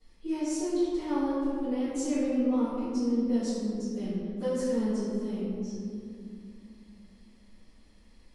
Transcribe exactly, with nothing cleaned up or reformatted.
Yeah, send your talent for financiering and marketing investments and those kinds of things.